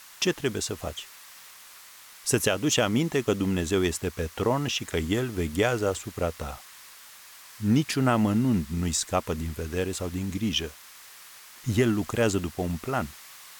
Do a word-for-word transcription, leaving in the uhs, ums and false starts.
Ce trebuie să faci? Să-ți aduci aminte că Dumnezeu este pe tron și că El veghează asupra ta. Niciun amănunt nu-i scapă din vedere sau din grijă. El lucrează după un plan.